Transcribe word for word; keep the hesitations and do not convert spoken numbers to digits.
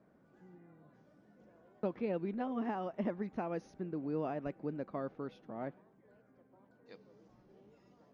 Okay, we know how every time I spin the wheel, I like win the car first try. Yep.